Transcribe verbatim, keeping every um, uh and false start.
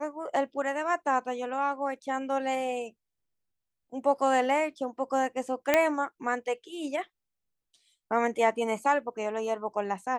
gu- el puré de batata yo lo hago echándole un poco de leche, un poco de queso crema, mantequilla. Obviamente ya tiene sal porque yo lo hiervo con la sal.